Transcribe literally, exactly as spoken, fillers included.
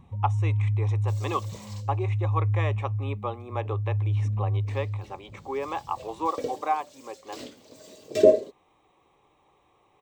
Asi čtyřicet minut. Pak ještě horké čatný plníme do teplých skleniček, zavíčkujeme a pozor, obrátíme tnem.